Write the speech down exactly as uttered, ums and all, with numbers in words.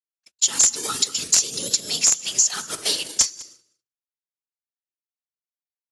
Just want to continue to mix things up a bit.